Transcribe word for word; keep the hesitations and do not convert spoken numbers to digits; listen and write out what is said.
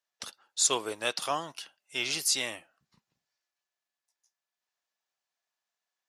Sauver notre oncle, et j'y tiens.